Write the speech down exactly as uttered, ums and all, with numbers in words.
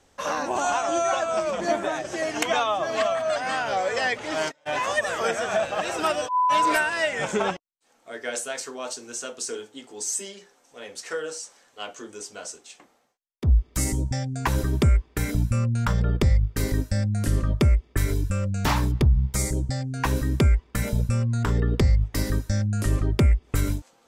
Oh, wow. You got to do that shit. You got to do that. Yeah, good shit. This motherfucker is nice. Alright guys, thanks for watching this episode of Equals C. My name's Curtis, and I approve this message.